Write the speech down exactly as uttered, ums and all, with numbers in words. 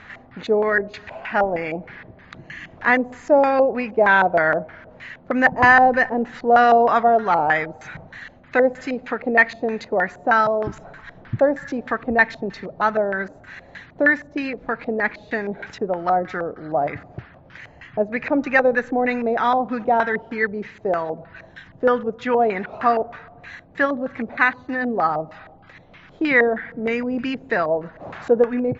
George Kelly. And so we gather from the ebb and flow of our lives, thirsty for connection to ourselves, thirsty for connection to others, thirsty for connection to the larger life. As we come together this morning, may all who gather here be filled, filled with joy and hope, filled with compassion and love. Here, may we be filled so that we may